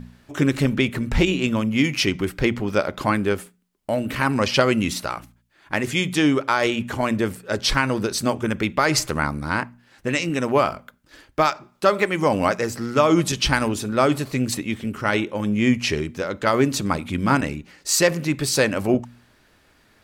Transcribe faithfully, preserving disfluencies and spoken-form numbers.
can, can be competing on YouTube with people that are kind of on camera showing you stuff. And if you do a kind of a channel that's not going to be based around that, then it ain't going to work. But don't get me wrong, right? There's loads of channels and loads of things that you can create on YouTube that are going to make you money. seventy percent of all